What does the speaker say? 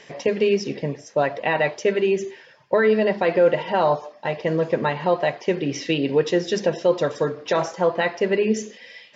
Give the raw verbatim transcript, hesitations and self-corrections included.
activities, you can select add activities, or even if I go to health, I can look at my health activities feed, which is just a filter for just health activities.